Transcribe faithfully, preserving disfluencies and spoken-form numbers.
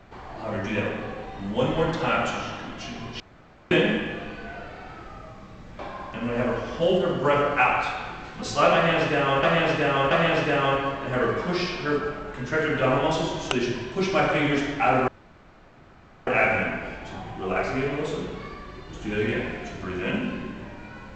How to do that one more time. I'm going to have her hold her breath out. I'm going to slide my hands down, my hands down, my hands down, and have her push her, contract her abdominal muscles so they should push my fingers out of her abdomen. So relax again, Wilson. Let's do that again. So breathe in.